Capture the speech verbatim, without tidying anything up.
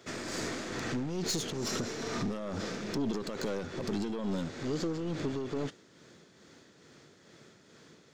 Имеется стружка. Да, пудра такая определенная. Это уже не пудра,